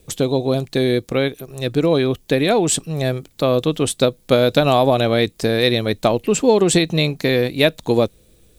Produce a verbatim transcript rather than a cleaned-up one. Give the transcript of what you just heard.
Koostöökogu M T Ö büroojuht Terje Aus, ta tutvustab täna avanevaid erinevaid taotlusvoorusid ning jätkuvat